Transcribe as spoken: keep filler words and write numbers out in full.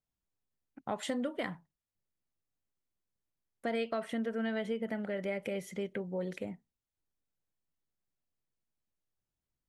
Option दूं क्या? पर एक ऑप्शन तो तूने वैसे ही खत्म कर दिया, केसरी टू बोल के।